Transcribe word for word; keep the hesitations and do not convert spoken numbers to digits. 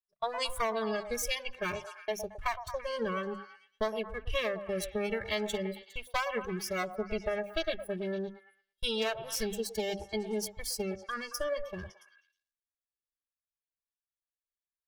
only following up his handicrafts as a prop to lean on while he prepared those greater engines which he flattered himself would be better fitted for him, he yet was interested in his pursuit on its own account.